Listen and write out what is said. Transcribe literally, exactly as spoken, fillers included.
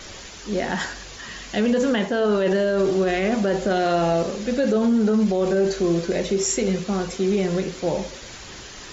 Yeah, I mean, it doesn't matter whether where, but uh, people don't don't bother to, to actually sit in front of T V and wait for